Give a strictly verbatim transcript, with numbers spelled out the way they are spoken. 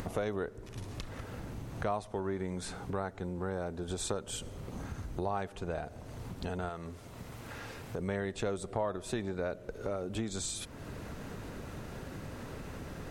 My favorite gospel readings, Bracken read, there's just such life to that. And um, that Mary chose the part of seeing that uh, Jesus